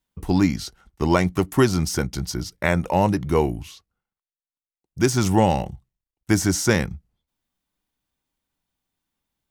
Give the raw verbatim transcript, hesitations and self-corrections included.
police, the length of prison sentences, and on it goes. This is wrong. This is sin.